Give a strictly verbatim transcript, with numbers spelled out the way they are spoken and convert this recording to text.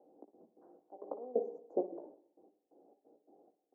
Родной ассистент.